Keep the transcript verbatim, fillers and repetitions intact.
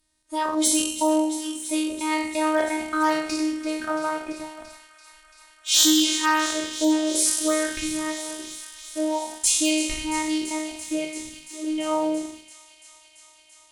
That was the only thing that Della and I didn't think alike about. She had a full square piano, full tin candy, and it didn't know.